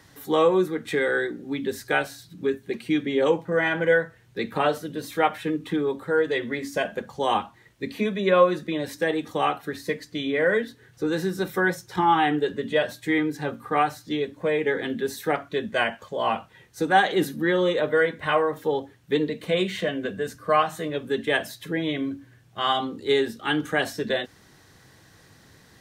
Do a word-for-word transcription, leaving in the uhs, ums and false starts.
Flows, which are we discussed with the Q B O parameter, they cause the disruption to occur, they reset the clock. The Q B O has been a steady clock for sixty years, so this is the first time that the jet streams have crossed the equator and disrupted that clock. So that is really a very powerful vindication that this crossing of the jet stream um, is unprecedented.